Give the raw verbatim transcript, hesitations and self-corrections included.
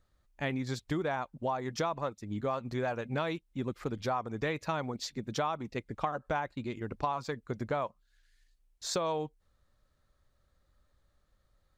And you just do that while you're job hunting. You go out and do that at night. You look for the job in the daytime. Once you get the job, you take the cart back, you get your deposit, good to go. So